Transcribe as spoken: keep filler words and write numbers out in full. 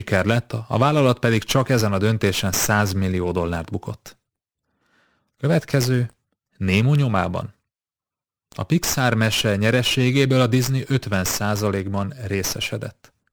siker lett, a vállalat pedig csak ezen a döntésen száz millió dollárt bukott. Következő, Nemo nyomában. A Pixar mese nyereségéből a Disney ötven százalékban részesedett.